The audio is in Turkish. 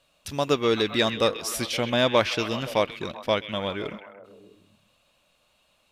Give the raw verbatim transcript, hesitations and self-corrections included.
Tma da böyle bir anda sıçramaya başladığını fark, farkına varıyorum.